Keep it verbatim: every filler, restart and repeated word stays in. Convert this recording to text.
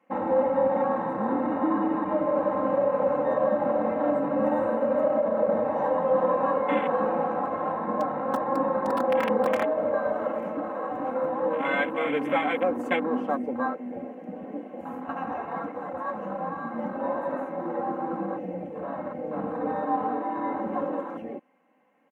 I've got, I've got several shots of that.